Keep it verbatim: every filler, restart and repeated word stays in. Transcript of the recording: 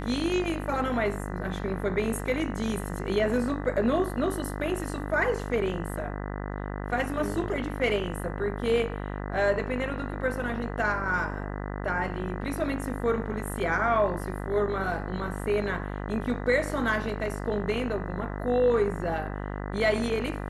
que fala, não, mas acho que não foi bem isso que ele disse. E às vezes no, no suspense isso faz diferença. Faz uma super diferença, porque uh, dependendo do que o personagem tá, tá ali, principalmente se for um policial, se for uma, uma cena em que o personagem tá escondendo alguma coisa, e aí ele